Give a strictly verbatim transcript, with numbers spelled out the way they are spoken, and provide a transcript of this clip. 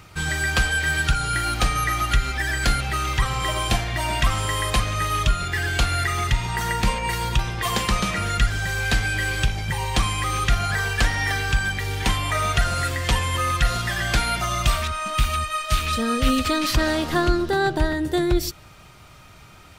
这一张晒烫的板凳。